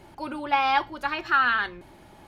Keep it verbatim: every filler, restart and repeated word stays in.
กูดูแล้วกูจะให้ผ่าน